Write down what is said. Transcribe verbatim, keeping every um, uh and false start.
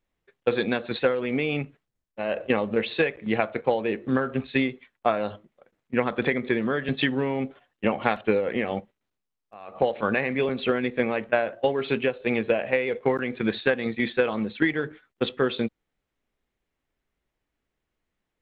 It doesn't necessarily mean that, you know, they're sick. You have to call the emergency. Uh, you don't have to take them to the emergency room. You don't have to, you know, uh, call for an ambulance or anything like that. All we're suggesting is that, hey, according to the settings you set on this reader, this person